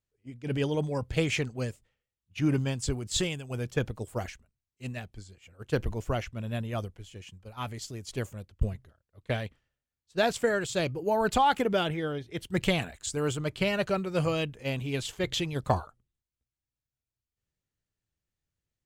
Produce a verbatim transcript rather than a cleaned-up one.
you're going to be a little more patient with Judah Mintz, it would seem, than with a typical freshman in that position, or typical freshman in any other position. But obviously it's different at the point guard, okay? So that's fair to say. But what we're talking about here is it's mechanics. There is a mechanic under the hood, and he is fixing your car.